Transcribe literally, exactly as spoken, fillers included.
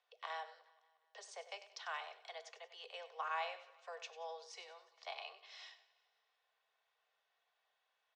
m Pacific time, and it's going to be a live virtual Zoom thing.